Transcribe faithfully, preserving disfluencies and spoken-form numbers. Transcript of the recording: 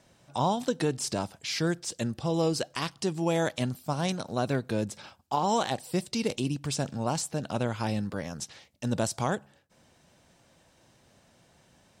All the good stuff, shirts and polos, activewear, and fine leather goods, all at fifty to eighty percent less than other high-end brands. And the best part?